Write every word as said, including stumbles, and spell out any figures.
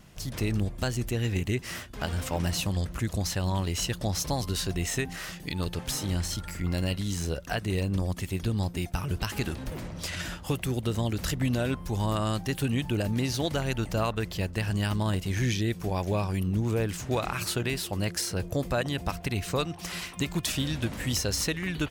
quittés n'ont pas été révélés. Pas d'informations non plus concernant les circonstances de ce décès. Une autopsie ainsi qu'une analyse A D N ont été demandées par le parquet de Pau. Retour devant le tribunal pour un détenu de la maison d'arrêt de Tarbes qui a dernièrement été jugé pour avoir une nouvelle fois harcelé son ex-compagne par téléphone. Des coups de fil depuis sa cellule de